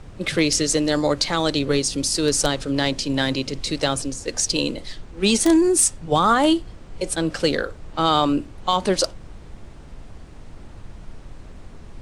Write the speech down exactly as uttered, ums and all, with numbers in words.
increases in their mortality rates from suicide from nineteen ninety to two thousand sixteen. Reasons why? It's unclear. Um, authors